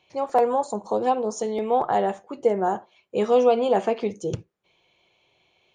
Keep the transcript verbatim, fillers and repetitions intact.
triomphalement son programme d'enseignement à la Kutayma et rejoignit la faculté.